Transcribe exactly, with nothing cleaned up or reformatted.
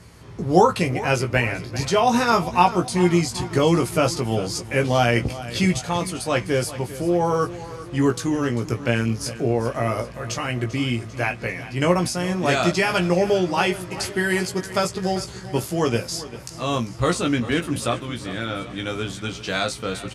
Working as a band, did y'all have opportunities to go to festivals and like huge concerts like this before you were touring with the bands or uh, or trying to be that band? You know what I'm saying? Like, yeah. Did you have a normal life experience with festivals before this? Um, personally, I mean, being from South Louisiana, you know, there's there's Jazz Fest, which